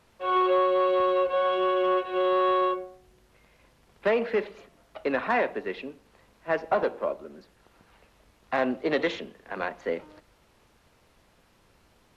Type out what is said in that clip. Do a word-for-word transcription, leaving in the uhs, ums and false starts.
Playing fifth in a higher position has other problems. And in addition, I might say,